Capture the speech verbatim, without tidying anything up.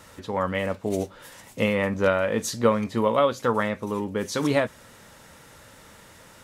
to our mana pool, and uh, it's going to allow us to ramp a little bit. So we have